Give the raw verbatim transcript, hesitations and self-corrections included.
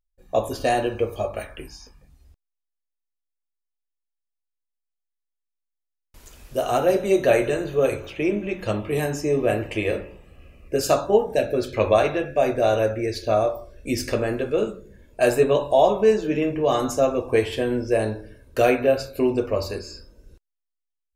of the standard of our practice. The R I B A guidance were extremely comprehensive and clear. The support that was provided by the R I B A staff is commendable, as they were always willing to answer our questions and guide us through the process.